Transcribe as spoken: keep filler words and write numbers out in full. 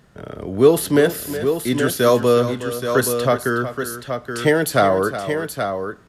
Uh, Will Smith, Will Smith, Idris Elba, Idris Elba, Chris Tucker, Chris Tucker, Terrence Howard, Terrence Howard.